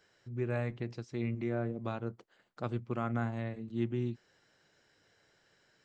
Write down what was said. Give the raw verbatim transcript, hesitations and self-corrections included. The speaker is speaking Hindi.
भी रहा है कि जैसे इंडिया या भारत काफी पुराना है, ये भी